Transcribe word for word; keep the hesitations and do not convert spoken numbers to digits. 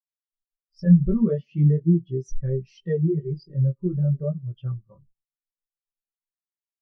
Senbrue ŝi leviĝis kaj ŝteliris en apudan dormoĉambron.